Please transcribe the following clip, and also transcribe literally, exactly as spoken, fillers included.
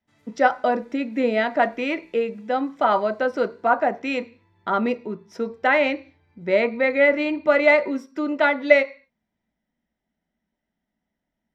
तुमच्या अर्थीक ध्येयां खातीर एकदम फावो तो सोदपा खातीर आमी उत्सूकतायेन वेगवेगळे रीण पर्याय उस्तून काडले.